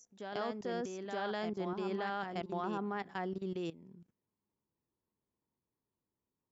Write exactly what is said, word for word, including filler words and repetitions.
Jalan Jendela, Jalan Jendela and Muhammad Ali Lane.